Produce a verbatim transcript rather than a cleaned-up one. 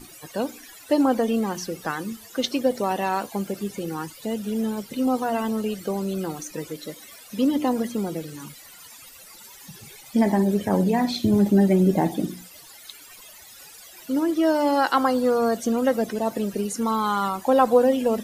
pe Mădălina Sultan, câștigătoarea competiției noastre din primăvara anului două mii nouăsprezece. Bine te-am găsit, Mădălina! Bine te-am găsit, Claudia, și mulțumesc de invitație! Noi uh, am mai uh, ținut legătura prin prisma colaborărilor